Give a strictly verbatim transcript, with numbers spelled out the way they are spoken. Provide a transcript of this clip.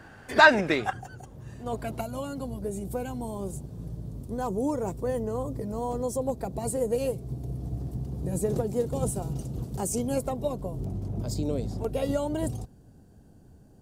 Bastante. Nos catalogan como que si fuéramos unas burras, pues, ¿no? Que no, no somos capaces de, de hacer cualquier cosa. Así no es tampoco. Así no es. Porque hay hombres...